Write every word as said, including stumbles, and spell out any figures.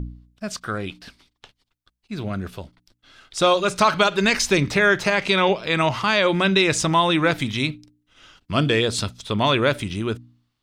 That's great. He's wonderful. So let's talk about the next thing. Terror attack in, o- in Ohio. Monday, a Somali refugee. Monday, a Somali refugee with